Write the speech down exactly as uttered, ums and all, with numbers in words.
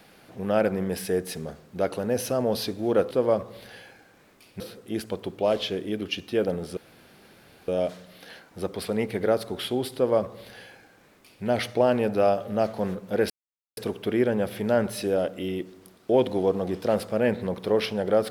u narednim mjesecima. Dakle, ne samo osigurati isplatu plaće idući tjedan za, za zaposlenike gradskog sustava. Naš plan je da nakon restrukturiranja financija i odgovornog i transparentnog trošenja gradskog